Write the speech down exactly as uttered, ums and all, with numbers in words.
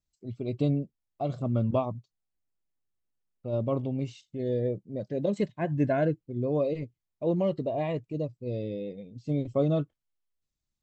الفرقتين ارخم من بعض. فبرضه مش ما تقدرش تحدد، عارف اللي هو ايه. اول مره تبقى قاعد كده في سيمي فاينال،